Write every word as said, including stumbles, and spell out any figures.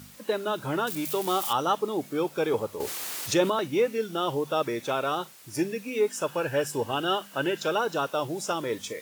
તેમના ઘણા ગીતોમાં આલાપનો ઉપયોગ કર્યો હતો, જેમાં યે દિલ ના હોતા બેચારા, જિંદગી એક સફર હૈ સુહાના અને ચલા જાતા હું સામેલ છે.